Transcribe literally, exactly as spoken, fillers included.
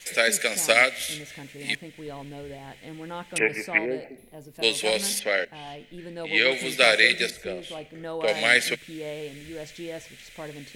estáis cansados e dos vossos fardos, e eu vos darei descanso. Tomai sobre